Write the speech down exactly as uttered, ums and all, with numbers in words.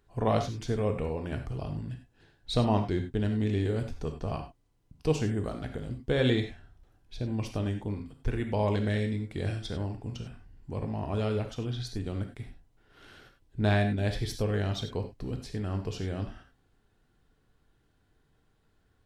Horizon Zero Dawnia pelannut, niin samantyyppinen miljö, että tota, tosi hyvän näköinen peli. Semmoista niin kuin tribaalimeininkiähän se on, kun se varmaan ajanjaksollisesti jonnekin näennäishistoriaan sekoittuu, että siinä on tosiaan